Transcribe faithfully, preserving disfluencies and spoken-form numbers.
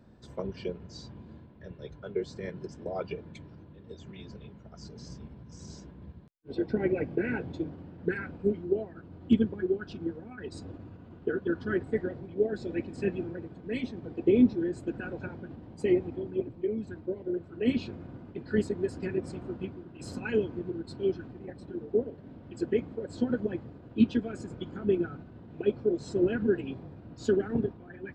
functions and like understand his logic and his reasoning processes. They're trying like that to map who you are, even by watching your eyes. They're, they're trying to figure out who you are so they can send you the right information, but the danger is that that'll happen, say, in the domain of news and broader information, increasing this tendency for people to be siloed in their exposure to the external world. It's a big, it's sort of like each of us is becoming a micro celebrity surrounded by